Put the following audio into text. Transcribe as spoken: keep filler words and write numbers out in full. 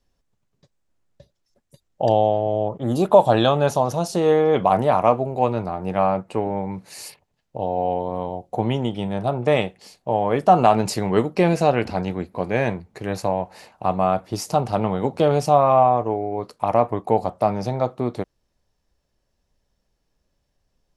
어, 인지과 관련해선 사실 많이 알아본 거는 아니라 좀, 어, 고민이기는 한데, 어, 일단 나는 지금 외국계 회사를 다니고 있거든. 그래서 아마 비슷한 다른 외국계 회사로 알아볼 것 같다는 생각도